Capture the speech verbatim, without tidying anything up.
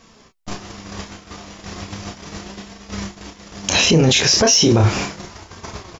Афиночка, спасибо.